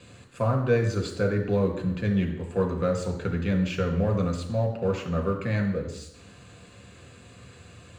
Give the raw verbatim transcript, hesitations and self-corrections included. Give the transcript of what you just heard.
Five days of steady blow continued before the vessel could again show more than a small portion of her canvas.